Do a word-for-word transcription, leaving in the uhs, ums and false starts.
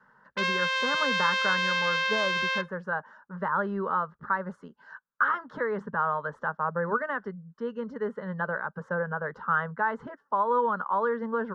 Maybe your family background, you're more vague because there's a value of privacy. I'm curious about all this stuff, Aubrey. We're going to have to dig into this in another episode, another time. Guys, hit follow on All Ears English